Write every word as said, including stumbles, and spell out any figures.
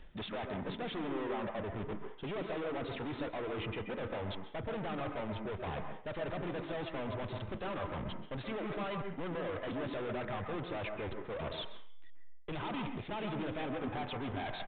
distracting, especially when we're around other people. So U S Cellular wants us to reset our relationship with our phones by putting down our phones for five. That's why the company that sells phones wants us to put down our phones. And to see what we find, learn more at uscellular.com forward slash built for us. In the hobby, it's not easy being a fan of ribbon packs or repacks.